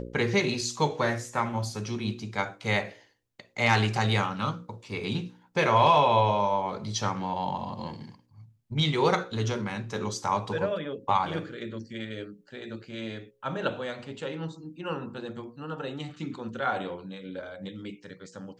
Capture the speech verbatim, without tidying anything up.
Preferisco questa mossa giuridica che è all'italiana, ok? Però, diciamo, migliora leggermente lo Stato Però io, io concettuale. credo che, credo che a me la puoi anche, cioè io non, io non, per esempio, non avrei niente in contrario nel, nel mettere questa